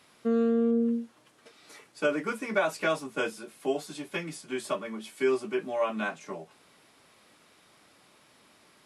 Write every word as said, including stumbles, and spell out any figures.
So the good thing about scales and thirds is it forces your fingers to do something which feels a bit more unnatural.